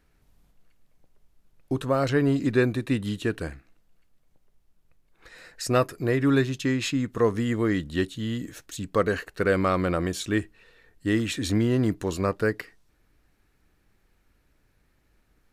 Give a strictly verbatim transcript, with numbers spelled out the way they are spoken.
Utváření identity dítěte. Snad nejdůležitější pro vývoj dětí v případech, které máme na mysli, je již zmíněný poznatek,